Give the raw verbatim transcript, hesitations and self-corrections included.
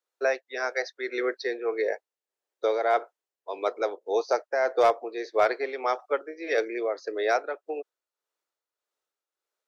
Like यहाँ का speed limit change हो गया है। तो अगर आप मतलब हो सकता है तो आप मुझे इस बार के लिए माफ कर दीजिए, अगली बार से मैं याद रखूंगा।